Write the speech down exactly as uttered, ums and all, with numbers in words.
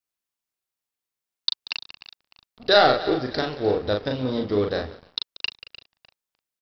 Da odi kan wɔ dapɛn mu nye Jordan.